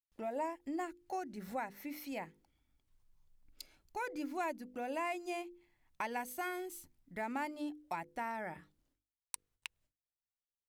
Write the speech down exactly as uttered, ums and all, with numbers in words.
kplɔla na Côte d'Ivoire fifia. Côte d'Ivoire dukplɔlae nye Alassane Dramane Ouattara.